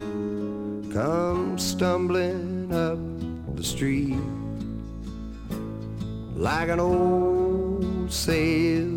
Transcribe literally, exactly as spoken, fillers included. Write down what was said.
come stumbling up the street like an old sail